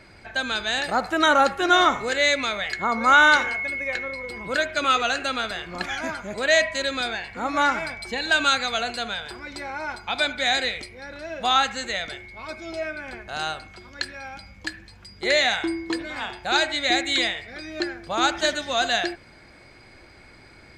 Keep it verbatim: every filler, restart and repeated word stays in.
ரத்தமவன் ரத்னா ரத்னம் ஒரே மவன் ஆமா உருக்கமா வளர்ந்தமவன் ஒரே திருமவன் ஆமா செல்லமாக வளர்ந்தமவன் அவன் பேரு வாசுதேவன் ஏ காஜி வேதிய பார்த்தது போல